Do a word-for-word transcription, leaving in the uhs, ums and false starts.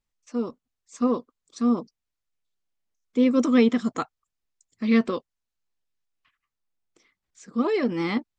そう、そう、そう。っていうことが言いたかった。ありがとう。すごいよね。